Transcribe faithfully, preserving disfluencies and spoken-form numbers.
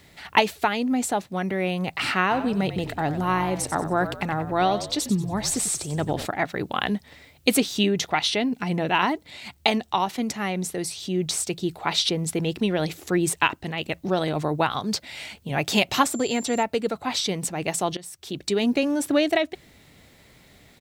I find myself wondering how we might make our lives, our work, and our world just more sustainable for everyone. It's a huge question, I know that. And oftentimes those huge, sticky questions, they make me really freeze up and I get really overwhelmed. You know, I can't possibly answer that big of a question, so I guess I'll just keep doing things the way that I've been.